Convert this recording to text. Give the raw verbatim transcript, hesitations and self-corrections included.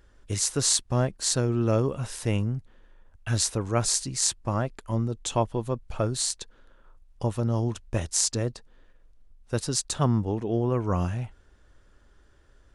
Is the spike so low a thing as the rusty spike on the top of a post of an old bedstead that has tumbled all awry?